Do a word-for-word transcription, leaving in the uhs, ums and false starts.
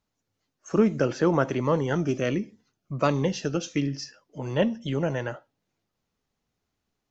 Fruit del seu matrimoni amb Vitel·li, van néixer dos fills, un nen i una nena.